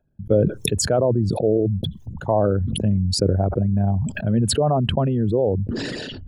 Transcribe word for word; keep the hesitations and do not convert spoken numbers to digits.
but it's got all these old car things that are happening now. I mean, it's going on twenty years old.